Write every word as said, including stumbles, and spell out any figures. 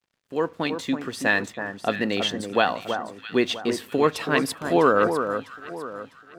four point two percent of the nation's wealth, which is four times poorer